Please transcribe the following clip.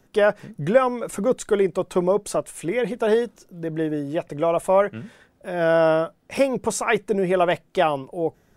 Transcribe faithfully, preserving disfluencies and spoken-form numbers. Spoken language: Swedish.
Glöm för guds skull inte att tumma upp så att fler hittar hit. Det blir vi jätteglada för. Mm. Uh, häng på sajten nu hela veckan och